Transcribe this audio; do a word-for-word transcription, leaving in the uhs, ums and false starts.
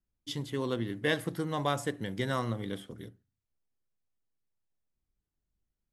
için şey olabilir. Bel fıtığından bahsetmiyorum. Genel anlamıyla soruyorum.